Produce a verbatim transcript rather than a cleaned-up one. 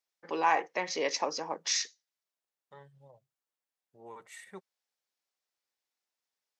不辣，但是也超级好吃。嗯，我去